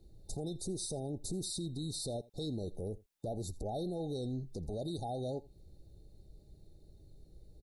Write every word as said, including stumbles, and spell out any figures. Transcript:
twenty-two song, two C D set, Haymaker. That was Brian Olin, The Bloody Hollow.